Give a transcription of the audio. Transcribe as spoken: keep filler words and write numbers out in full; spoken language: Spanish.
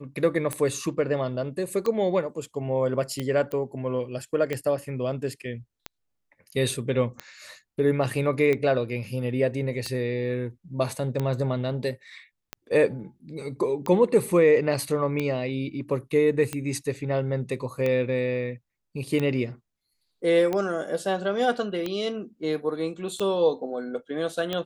creo que no fue súper demandante. Fue como, bueno, pues como el bachillerato, como lo- la escuela que estaba haciendo antes que, que eso, pero, pero imagino que, claro, que ingeniería tiene que ser bastante más demandante. Eh, co- ¿Cómo te fue en astronomía y, y por qué decidiste finalmente coger eh, ingeniería? Eh, bueno, o sea, en astronomía bastante bien, eh, porque incluso como en los primeros años